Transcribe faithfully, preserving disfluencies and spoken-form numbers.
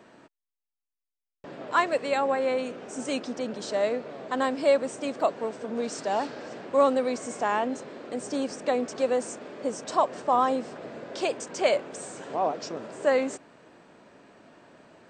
I'm at the L Y A Suzuki Dinghy Show and I'm here with Steve Cockrell from Rooster. We're on the Rooster stand and Steve's going to give us his top five kit tips. Wow, excellent. So,